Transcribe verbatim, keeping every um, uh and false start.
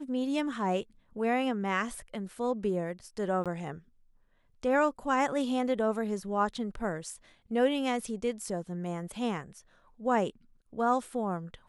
of medium height, wearing a mask and full beard, stood over him. Darryl quietly handed over his watch and purse, noting as he did so the man's hands, white, well-formed,